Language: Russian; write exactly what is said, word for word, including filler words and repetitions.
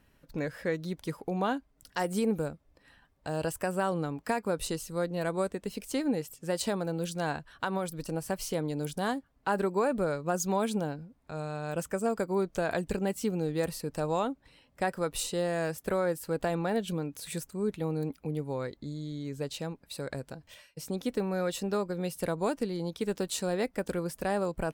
гибких ума. Один бы рассказал нам, как вообще сегодня работает эффективность, зачем она нужна, а может быть, она совсем не нужна, а другой бы, возможно, рассказал какую-то альтернативную версию того, как вообще строить свой тайм-менеджмент, существует ли он у него и зачем все это. С Никитой мы очень долго вместе работали, и Никита тот человек, который выстраивал процесс